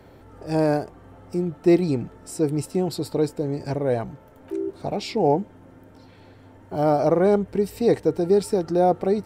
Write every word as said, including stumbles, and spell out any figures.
Э, интерим. Совместимым с устройствами рэм. Хорошо. рэм Prefect. Это версия для правительства.